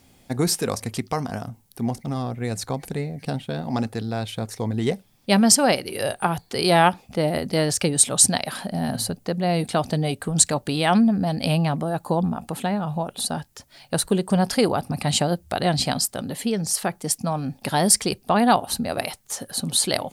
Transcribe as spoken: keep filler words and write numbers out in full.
augusti då ska klippa de här. Då måste man ha redskap för det kanske, om man inte lär sig att slå med lie. Ja, men så är det ju. Att, ja, det, det ska ju slås ner. Så det blir ju klart en ny kunskap igen. Men ängar börjar komma på flera håll. Så att jag skulle kunna tro att man kan köpa den tjänsten. Det finns faktiskt någon gräsklippare idag som jag vet som slår